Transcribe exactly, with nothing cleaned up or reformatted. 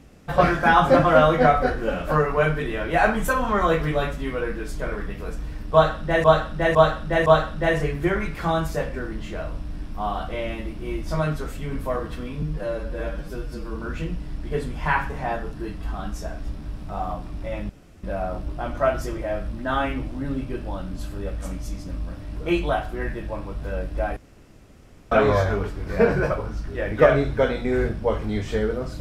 one hundred thousand dollar helicopter yeah. for a web video. Yeah, I mean, some of them are like we like to do, but they're just kind of ridiculous. But that, but that, but that, but that is a very concept-driven show, uh, and it, sometimes they're few and far between uh, the episodes of Immersion because we have to have a good concept. Um, and uh, I'm proud to say we have nine really good ones for the upcoming season. Eight left. We already did one with the guy. Oh, yeah, that was good. Yeah, that was good. Yeah, you got, yeah. Any, got any new? What can you share with us?